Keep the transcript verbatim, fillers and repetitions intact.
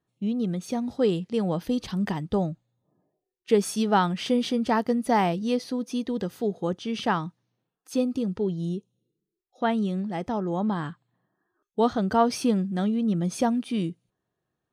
与你们相会令我非常感动。这希望深深扎根在耶稣基督的复活之上，坚定不移。欢迎来到罗马，我很高兴能与你们相聚。